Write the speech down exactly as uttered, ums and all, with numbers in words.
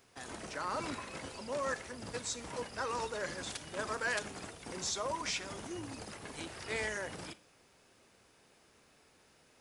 And John, a more convincing Othello there has never been, and so shall you. Take care.